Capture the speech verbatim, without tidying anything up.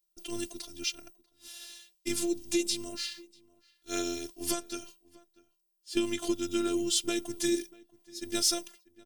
tourner Côte Radio Show. Et vous, dès dimanche, euh, aux vingt heures, c'est au micro de Delahousse. Bah écoutez, c'est bien simple.